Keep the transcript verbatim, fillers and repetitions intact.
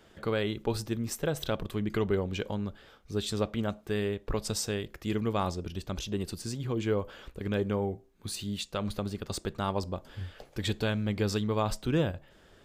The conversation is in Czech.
takový pozitivní stres třeba pro tvůj mikrobiom, že on začne zapínat ty procesy k té rovnováze, protože když tam přijde něco cizího, že jo, tak najednou musíš tam, musí tam vznikat ta zpětná vazba. Hmm. Takže to je mega zajímavá studie.